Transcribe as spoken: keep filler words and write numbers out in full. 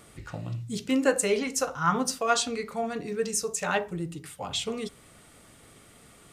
bekommen? Ich bin tatsächlich zur Armutsforschung gekommen über die Sozialpolitikforschung. Ich